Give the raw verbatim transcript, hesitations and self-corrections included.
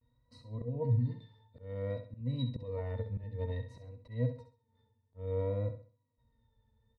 szóró, uh-huh. négy dollár negyvenegy centért